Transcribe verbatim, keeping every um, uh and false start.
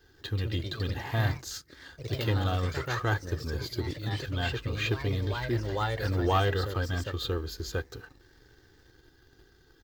opportunity to enhance the Cayman Islands' attractiveness to the international shipping industry and wider financial services sector.